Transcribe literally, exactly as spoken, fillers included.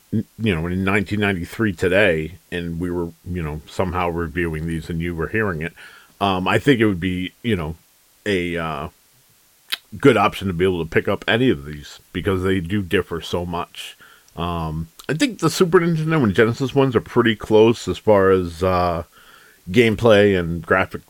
you know, in nineteen ninety-three today, and we were, you know, somehow reviewing these and you were hearing it, um, I think it would be, you know, a uh, good option to be able to pick up any of these because they do differ so much. Um, I think the Super Nintendo and Genesis ones are pretty close as far as uh, gameplay and graphic